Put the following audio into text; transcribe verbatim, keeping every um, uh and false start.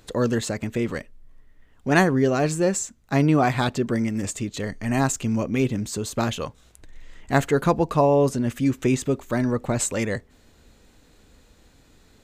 or their second favorite. When I realized this, I knew I had to bring in this teacher and ask him what made him so special. After a couple calls and a few Facebook friend requests later,